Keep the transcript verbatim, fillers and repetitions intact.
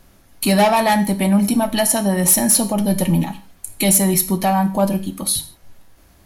Quedaba la antepenúltima plaza de descenso por determinar, que se disputaban cuatro equipos.